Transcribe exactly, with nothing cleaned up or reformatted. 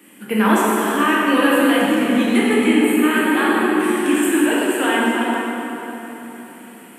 Genauso fragen oder vielleicht dir die Lippe, den Zahnrachen. Geht es mir wirklich so einfach.